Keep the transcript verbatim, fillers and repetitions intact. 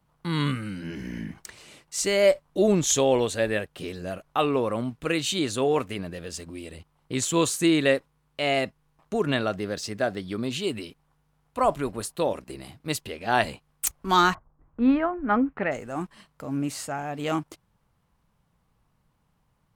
Mm. Se un solo serial killer, allora un preciso ordine deve seguire. Il suo stile è, pur nella diversità degli omicidi, proprio quest'ordine. Mi spiegai? Ma io non credo, commissario.